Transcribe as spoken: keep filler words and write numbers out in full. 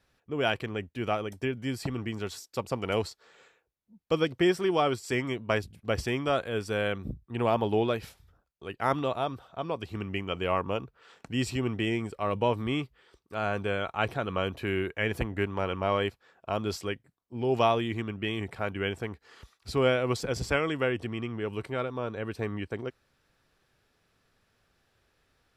No way I can like do that. Like these human beings are something else. But like basically what I was saying by by saying that is, um, you know, I'm a lowlife. Like I'm not I'm I'm not the human being that they are, man. These human beings are above me, and uh, I can't amount to anything good, man, in my life. I'm this like low value human being who can't do anything. So uh, it was it's a certainly very demeaning way of looking at it, man. Every time you think like